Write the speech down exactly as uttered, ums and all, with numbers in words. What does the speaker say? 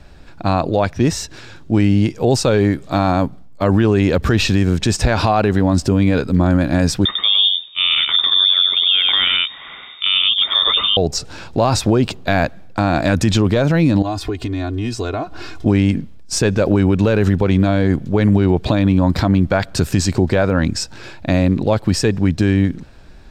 uh, like this. We also uh, are really appreciative of just how hard everyone's doing it at the moment as we... Last week at uh, our digital gathering and last week in our newsletter, we said that we would let everybody know when we were planning on coming back to physical gatherings. And like we said, we do